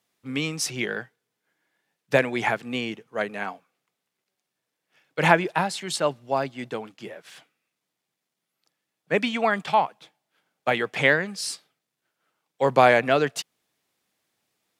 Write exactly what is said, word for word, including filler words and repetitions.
means here than we have need right now. But have you asked yourself why you don't give? Maybe you weren't taught by your parents or by another teacher